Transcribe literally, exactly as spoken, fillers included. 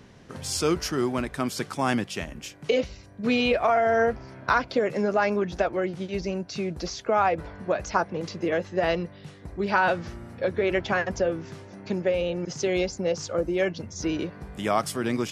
So true when it comes to climate change. If we are accurate in the language that we're using to describe what's happening to the Earth, then we have a greater chance of conveying the seriousness or the urgency. The Oxford English